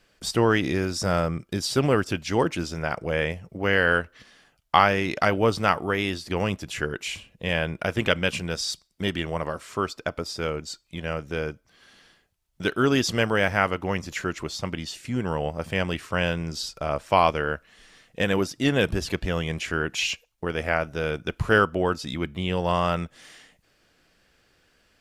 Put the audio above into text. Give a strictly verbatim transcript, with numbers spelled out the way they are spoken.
story is um, is similar to George's in that way, where I I was not raised going to church, and I think I mentioned this maybe in one of our first episodes. You know, the the earliest memory I have of going to church was somebody's funeral, a family friend's uh, father, and it was in an Episcopalian church where they had the the prayer boards that you would kneel on.